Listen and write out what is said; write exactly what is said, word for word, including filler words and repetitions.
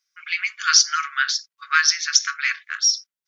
Compliment de les normes o bases establertes.